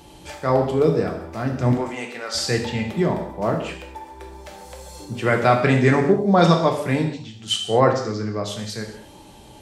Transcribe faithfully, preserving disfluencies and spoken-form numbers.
ficar a altura dela, tá? Então vou vir aqui na setinha aqui, ó, corte. A gente vai estar aprendendo um pouco mais lá para frente de, dos cortes, das elevações